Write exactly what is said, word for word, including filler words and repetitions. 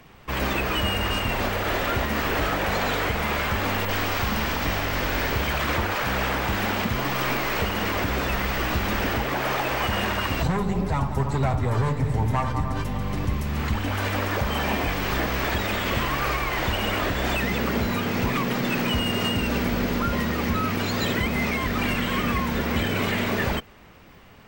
Holding tank for tilapia ready for market.